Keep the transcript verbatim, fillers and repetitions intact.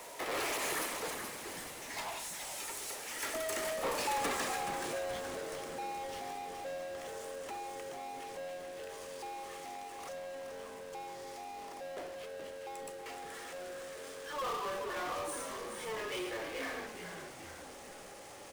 Hello, boys and girls. Hannah Baker here.